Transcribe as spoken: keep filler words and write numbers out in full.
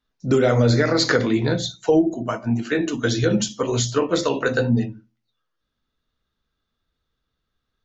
Durant les guerres carlines fou ocupat en diferents ocasions per les tropes del pretendent.